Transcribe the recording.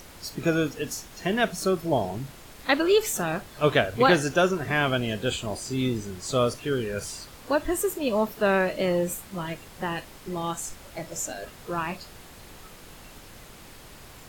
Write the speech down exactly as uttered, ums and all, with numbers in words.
It's because it's, it's ten episodes long. I believe so. Okay, because what? It doesn't have any additional seasons, so I was curious. What pisses me off, though, is, like, that last episode, right?